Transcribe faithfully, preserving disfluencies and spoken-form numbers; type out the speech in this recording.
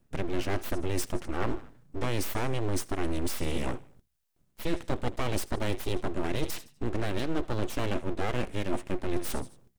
приближаться близко к нам, да и сами мы сторонимся ее. Те, кто пытались подойти и поговорить, мгновенно получали удары веревкой по лицу.